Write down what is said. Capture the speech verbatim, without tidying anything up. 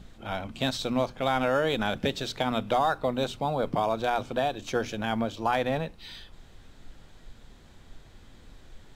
uh, Kinston, North Carolina area. Now the pitch is kind of dark on this one. We apologize for that. The church didn't have much light in it.